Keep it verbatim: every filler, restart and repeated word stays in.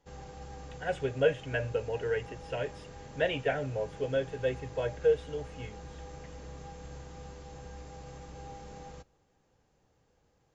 As with most member-moderated sites, many down mods were motivated by personal feuds.